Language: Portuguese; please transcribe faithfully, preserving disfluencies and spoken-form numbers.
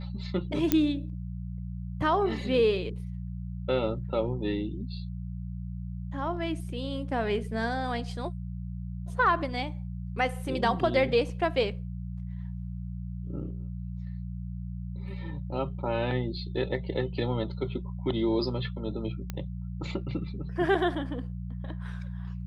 E talvez, Ah, talvez. talvez sim, talvez não, a gente não sabe, né? Mas se me dá um poder Entendi. desse pra ver. Hum, Rapaz, é, é aque- é aquele momento que eu fico curioso, mas com medo ao mesmo tempo.